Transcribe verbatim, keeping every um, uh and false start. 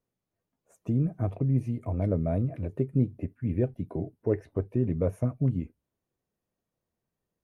Steen introduisit en Allemagne la technique des puits verticaux pour exploiter les bassins houillers.